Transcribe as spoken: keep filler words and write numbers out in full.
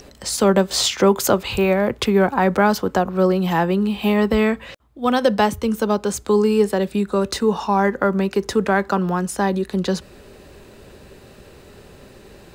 sort of strokes of hair to your eyebrows without really having hair there. One of the best things about the spoolie is that if you go too hard or make it too dark on one side, you can just